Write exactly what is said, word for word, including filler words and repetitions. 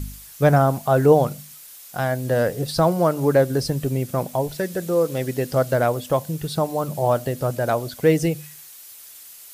when I'm alone. And uh, if someone would have listened to me from outside the door, maybe they thought that I was talking to someone, or they thought that I was crazy.